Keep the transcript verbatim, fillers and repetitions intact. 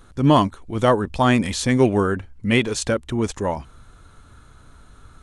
The monk, without replying a single word, made a step to withdraw.